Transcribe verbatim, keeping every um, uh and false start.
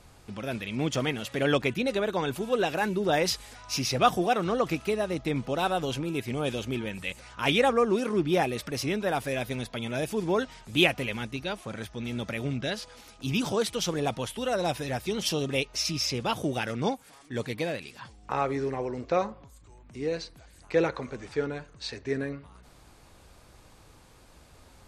importante, ni mucho menos, pero lo que tiene que ver con el fútbol, la gran duda es si se va a jugar o no lo que queda de temporada dos mil diecinueve dos mil veinte. Ayer habló Luis Rubiales, presidente de la Federación Española de Fútbol, vía telemática, fue respondiendo preguntas, y dijo esto sobre la postura de la Federación sobre si se va a jugar o no lo que queda de Liga. Ha habido una voluntad, y es que las competiciones se tienen